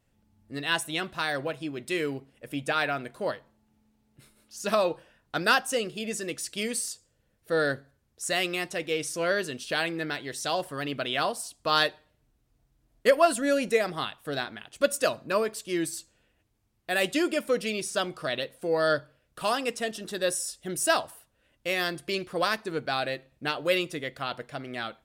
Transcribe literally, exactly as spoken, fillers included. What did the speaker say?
and then asked the umpire what he would do if he died on the court. So I'm not saying heat is an excuse for saying anti-gay slurs and shouting them at yourself or anybody else, but it was really damn hot for that match. But still, no excuse. And I do give Fognini some credit for calling attention to this himself and being proactive about it, not waiting to get caught, but coming out